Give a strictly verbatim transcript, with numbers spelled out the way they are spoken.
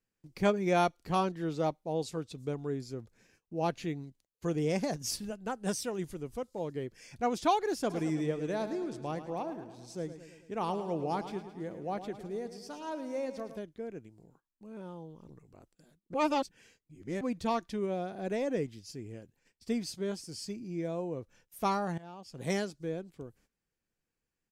coming up conjures up all sorts of memories of watching for the ads, not necessarily for the football game. And I was talking to somebody the other day, I think it was Mike Rogers, saying, you know, I want to watch it, you know, watch it for the ads. He said, ah, the ads aren't that good anymore. Well, I don't know about that. Well, I thought we talked to a, an ad agency head. Steve Smith's the C E O of Firehouse and has been for